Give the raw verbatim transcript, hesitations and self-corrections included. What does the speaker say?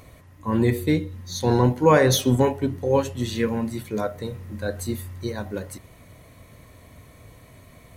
En effet, son emploi est souvent plus proche du gérondif latin datif et ablatif.